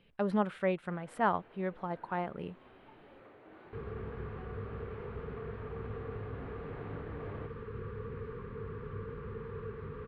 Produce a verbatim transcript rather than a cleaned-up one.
I was not afraid for myself, he replied quietly.